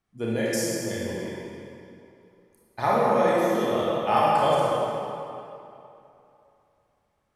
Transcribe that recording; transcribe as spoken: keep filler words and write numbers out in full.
The next example. How do I feel about I'm comfortable?